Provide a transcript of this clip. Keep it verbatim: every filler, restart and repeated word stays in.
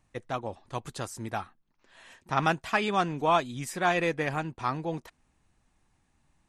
했다고 덧붙였습니다. 다만 타이완과 이스라엘에 대한 방공